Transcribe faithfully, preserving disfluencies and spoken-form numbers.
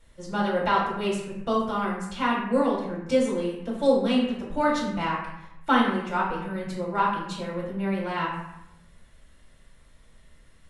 His mother about the waist with both arms, Tad whirled her dizzily the full length of the porch and back, finally dropping her into a rocking chair with a merry laugh.